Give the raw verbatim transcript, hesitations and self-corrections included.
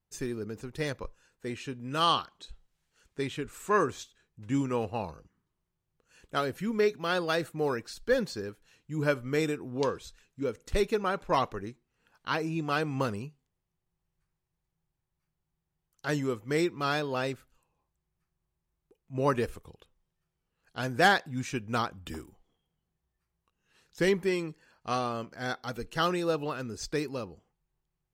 city limits of Tampa. They should not. They should first do no harm. Now, if you make my life more expensive, you have made it worse. You have taken my property, that is my money, and you have made my life more difficult. And that you should not do. Same thing um, at, at the county level and the state level.